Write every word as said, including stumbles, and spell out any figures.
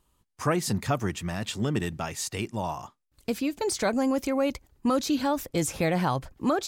Price and coverage match limited by state law. If you've been struggling with your weight, Mochi Health is here to help. Mochi